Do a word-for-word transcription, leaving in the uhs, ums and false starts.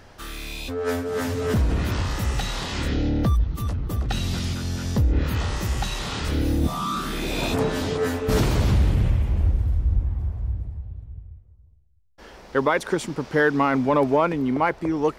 Everybody, it's Chris from Prepared Mind one oh one, and you might be looking